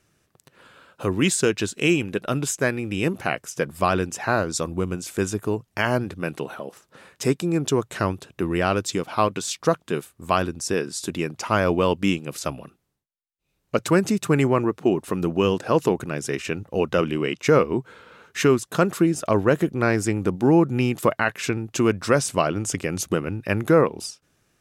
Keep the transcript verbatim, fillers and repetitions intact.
Her research is aimed at understanding the impacts that violence has on women's physical and mental health, taking into account the reality of how destructive violence is to the entire well-being of someone. A twenty twenty-one report from the World Health Organization, or W H O, shows countries are recognizing the broad need for action to address violence against women and girls.